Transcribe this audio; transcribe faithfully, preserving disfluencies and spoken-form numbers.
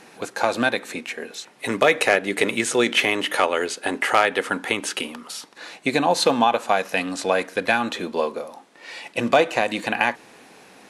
with cosmetic features. In BikeCAD, you can easily change colors and try different paint schemes. You can also modify things like the DownTube logo. In BikeCAD, you can act